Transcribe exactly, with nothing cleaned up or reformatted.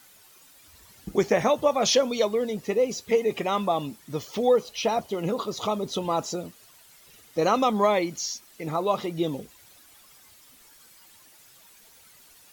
With the help of Hashem, we are learning today's Perek Rambam, the fourth chapter in Hilchos Chametz Umatzah. The Rambam writes in Halacha Gimel,